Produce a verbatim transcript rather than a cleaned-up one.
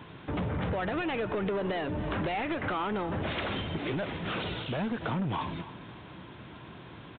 புடவை நகை கொண்டு வந்த பேக காணோம். என்ன பேக காணுமா?